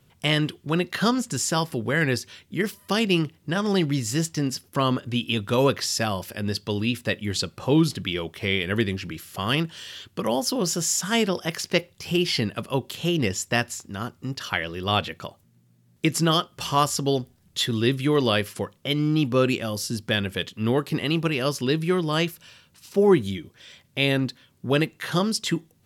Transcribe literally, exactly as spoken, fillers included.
And when it comes to self-awareness, you're fighting not only resistance from the egoic self and this belief that you're supposed to be okay and everything should be fine, but also a societal expectation of okayness that's not entirely logical. It's not possible to live your life for anybody else's benefit, nor can anybody else live your life for you. And when it comes to